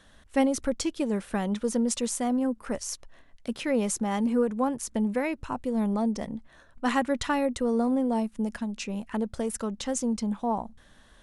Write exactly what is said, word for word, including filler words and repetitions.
Fanny's particular friend was a Mister Samuel Crisp, a curious man who had once been very popular in London, but had retired to a lonely life in the country at a place called Chesington Hall.